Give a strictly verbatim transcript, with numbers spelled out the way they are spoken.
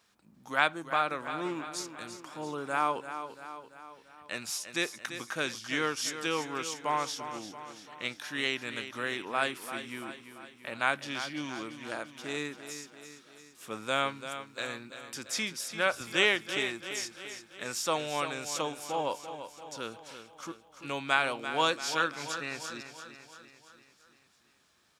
Grab it by the roots and pull it out and stick, because you're still responsible in creating a great life for you. And not just you, if you have kids, for them, and to teach their kids, and so on and so forth, to no matter what circumstances